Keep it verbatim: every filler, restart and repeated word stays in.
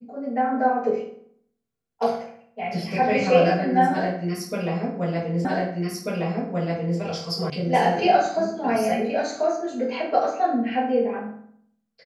يكون الدعم ده عاطفي اكتر، يعني حد تفتكري هو ده شايف ان بالنسبة انا. للناس كلها ولا بالنسبة للناس كلها ولا بالنسبة لأشخاص معينة؟ يمكن لا، مثلا في اشخاص معينة، تأثري. في اشخاص مش بتحب اصلا ان حد يدعمها.